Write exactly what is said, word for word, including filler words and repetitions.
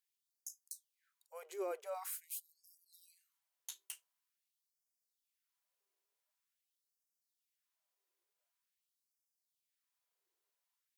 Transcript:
Ojú ọjọ́ funfun ni.